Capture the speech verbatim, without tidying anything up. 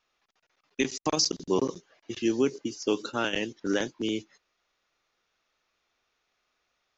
If possible, if you would be so kind to lend me